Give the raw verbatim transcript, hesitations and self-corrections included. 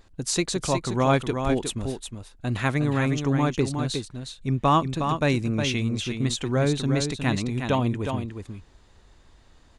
At six o'clock arrived at Portsmouth, and having arranged all my business, embarked at the bathing machines with Mister Rose and Mister Canning, who dined with me.